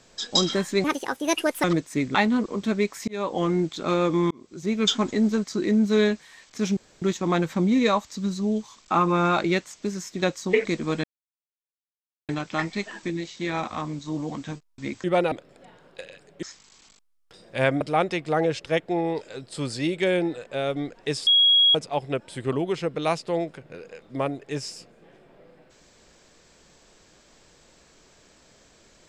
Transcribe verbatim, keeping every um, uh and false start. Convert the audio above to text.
Und deswegen hatte ich auf dieser Tour mit Segeleinern unterwegs hier und ähm, segel von Insel zu Insel. Zwischendurch war meine Familie auch zu Besuch, aber jetzt, bis es wieder zurückgeht über den Atlantik, bin ich hier ähm, solo unterwegs. Über den ähm, Atlantik lange Strecken äh, zu segeln ähm, ist als auch eine psychologische Belastung. Man ist